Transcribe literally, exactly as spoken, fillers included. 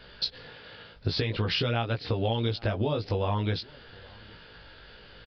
The Saints were shut out. That's the longest. That was the longest